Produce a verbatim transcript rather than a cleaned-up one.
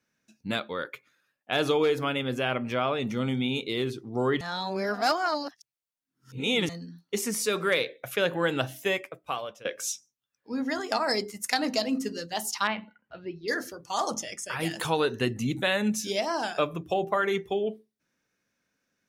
Network. As always, my name is Adam Jolly, and joining me is Rory. Now we're fellow. Ian, this is so great. I feel like we're in the thick of politics. We really are. It's, it's kind of getting to the best time of the year for politics, I guess. I call it the deep end yeah. of the poll party pool.